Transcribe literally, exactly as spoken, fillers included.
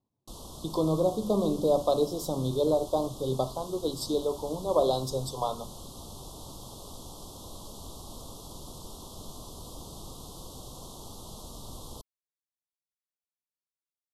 Iconográficamente aparece San Miguel Arcángel bajando del cielo con una balanza en su mano.